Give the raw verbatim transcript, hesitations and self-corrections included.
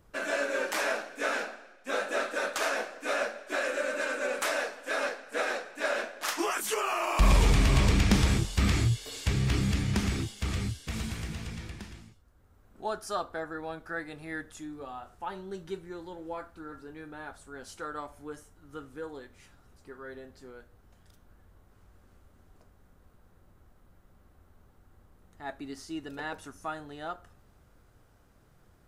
What's up everyone, Craig here to uh, finally give you a little walkthrough of the new maps. We're going to start off with The Village. Let's get right into it. Happy to see the maps are finally up.